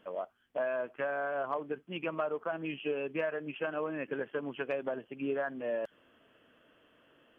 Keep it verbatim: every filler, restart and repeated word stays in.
کە هەڵگرتنی گەماروەکانیش دیارە نیشانەوەیە کە لەسەر موشەکەی بالستیکی ئێران